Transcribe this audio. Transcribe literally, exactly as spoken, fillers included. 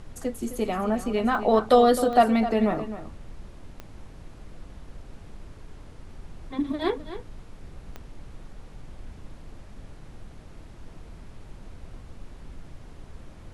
que existiría una sirena o todo es totalmente nuevo. Ujú.